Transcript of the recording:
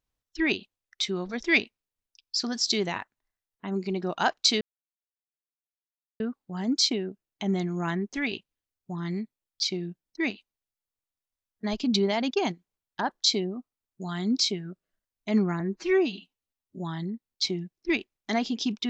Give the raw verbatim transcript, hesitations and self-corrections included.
three. two over three. So let's do that. I'm going to go up two, one, two, and then run three. one, two, three. And I can do that again. Up two, one, two, and run three. one, two, three. And I can keep doing